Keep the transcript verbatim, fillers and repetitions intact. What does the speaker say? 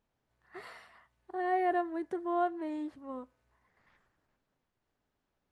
Ai, era muito boa mesmo.